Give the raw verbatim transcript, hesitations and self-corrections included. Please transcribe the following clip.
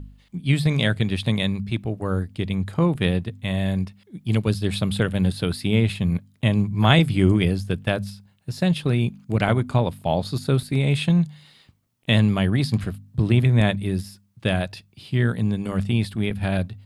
using air conditioning and people were getting COVID, and, you know, was there some sort of an association? And my view is that that's essentially what I would call a false association. And my reason for believing that is that here in the Northeast, we have had